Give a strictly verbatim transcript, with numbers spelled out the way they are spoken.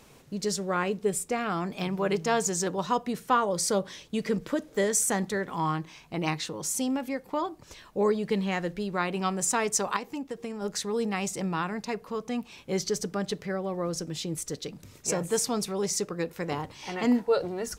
You just ride this down, and what it does is it will help you follow. So you can put this centered on an actual seam of your quilt, or you can have it be riding on the side. So I think the thing that looks really nice in modern type quilting is just a bunch of parallel rows of machine stitching. So yes. This one's really super good for that. And, and quilt, and this